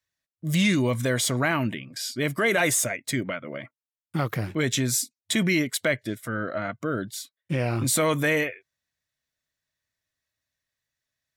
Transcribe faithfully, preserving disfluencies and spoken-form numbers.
view of their surroundings. They have great eyesight too, by the way. Okay. Which is to be expected for uh, birds. Yeah. And so they